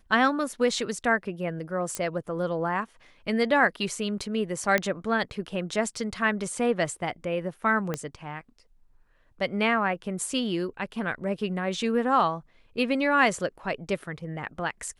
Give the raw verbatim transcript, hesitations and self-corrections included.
"I almost wish it was dark again," the girl said with a little laugh. "In the dark you seemed to me the Sergeant Blunt who came just in time to save us that day the farm was attacked. But now I can see you, I cannot recognize you at all. Even your eyes look quite different in that black skin."